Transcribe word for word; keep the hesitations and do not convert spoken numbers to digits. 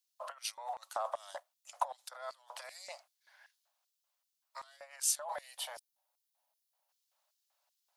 de novo acaba encontrando alguém, mas realmente